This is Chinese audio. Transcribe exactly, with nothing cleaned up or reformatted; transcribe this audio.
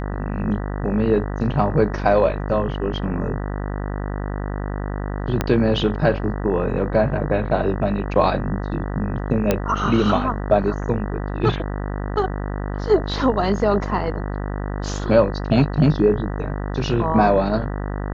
嗯，我们也经常会开玩笑说什么，就是对面是派出所，要干啥干啥就把你抓进去，嗯，现在立马啊，把你送过去。这玩笑开的。没有同同学之间，就是买哦完